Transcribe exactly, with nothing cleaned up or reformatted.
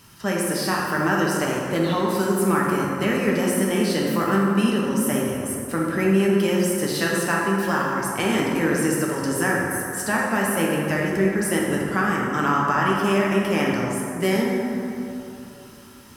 Place the shop for Mother's Day, then Whole Foods Market. They're your destination for unbeatable savings. From premium gifts to show-stopping flowers and irresistible desserts. Start by saving thirty-three percent with Prime on all body care and candles. Then